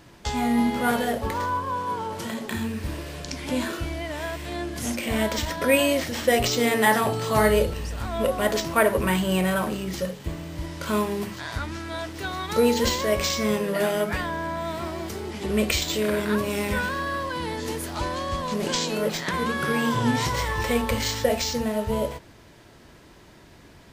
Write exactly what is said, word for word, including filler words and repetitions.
and product. But, um, yeah. Okay, I just breathe perfection. I don't part it. I just part it with my hand. I don't use a comb. Breathe perfection. Rub the mixture in there. Make sure it's pretty greased. Take a section of it.